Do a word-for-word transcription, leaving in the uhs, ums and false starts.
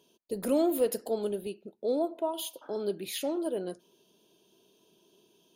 De grûn wurdt de kommende wiken oanpast oan de bysûndere natuergebieten.